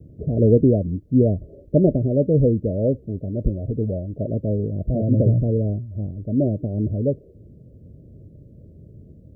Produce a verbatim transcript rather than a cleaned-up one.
下路嗰啲人唔知啦。咁啊，但係咧都去咗附近咧，譬如話去到旺角咧，到啊太子道西啦嚇。咁啊，但係咧。